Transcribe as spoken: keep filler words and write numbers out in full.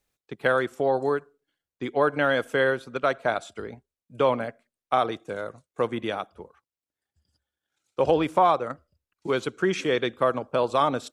to carry forward the ordinary affairs of the dicastery, donec aliter provideatur. The Holy Father, who has appreciated Cardinal Pell's honesty